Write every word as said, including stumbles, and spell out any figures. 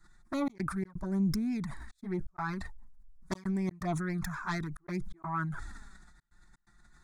Very agreeable indeed, she replied, vainly endeavouring to hide a great yawn.